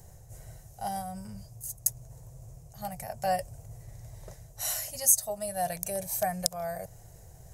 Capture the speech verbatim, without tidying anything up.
um, Hanukkah, but he just told me that a good friend of ours